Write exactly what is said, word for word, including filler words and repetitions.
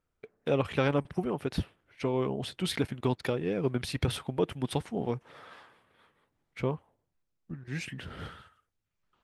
alors qu'il a rien à prouver en fait. Genre, euh, on sait tous qu'il a fait une grande carrière, même s'il perd ce combat, tout le monde s'en fout en vrai. Tu vois? Juste.